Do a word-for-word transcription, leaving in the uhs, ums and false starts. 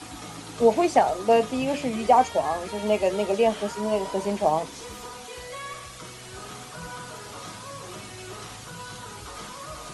我会想的第一个是瑜伽床，就是那个那个练核心的那个核心床。